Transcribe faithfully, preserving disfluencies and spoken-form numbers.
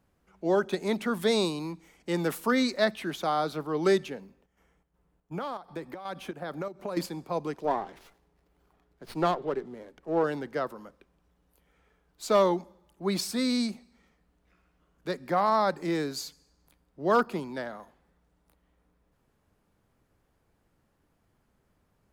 or to intervene in the free exercise of religion. Not that God should have no place in public life. That's not what it meant, or in the government. So we see that God is working now.